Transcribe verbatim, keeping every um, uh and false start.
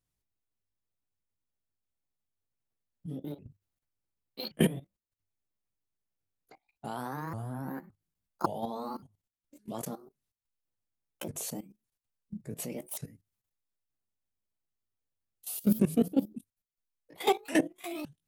음음. 아. 어. 맞아. 그치. 그치, 그치.